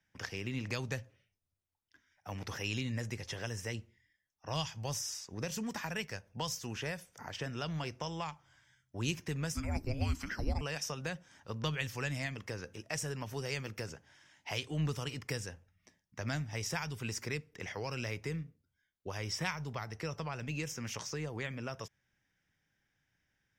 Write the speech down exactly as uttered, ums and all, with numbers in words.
متخيلين الجوده او متخيلين الناس دي كانت شغاله ازاي؟ راح بص، وده رسوم متحركه، بص وشاف عشان لما يطلع ويكتب مثلا يقول لك والله في الحوار اللي هيحصل ده الضبع الفلاني هيعمل كذا، الاسد المفروض هيعمل كذا، هيقوم بطريقه كذا، تمام؟ هيساعده في السكريبت الحوار اللي هيتم، وهيساعده بعد كده طبعا لما يجي يرسم الشخصيه ويعمل لها تص...